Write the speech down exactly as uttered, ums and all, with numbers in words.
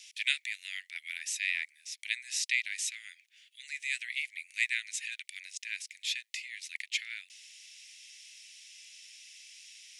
Do not be alarmed by what I say, Agnes, but in this state I saw him, only the other evening, lay down his head upon his desk and shed tears like a child.